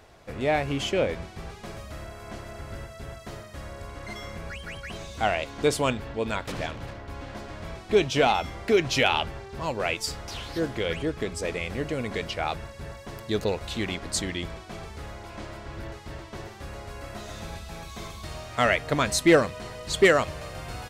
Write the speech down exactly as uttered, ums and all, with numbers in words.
Yeah, he should. Alright, this one will knock him down. Good job, good job. Alright, you're good, you're good, Zidane. You're doing a good job. You little cutie patootie. Alright, come on, spear him. Spear him.